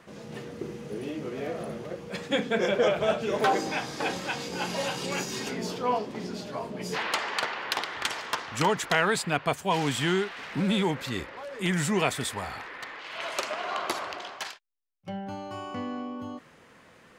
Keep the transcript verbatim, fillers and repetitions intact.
George Parris n'a pas froid aux yeux ni aux pieds. Il jouera ce soir.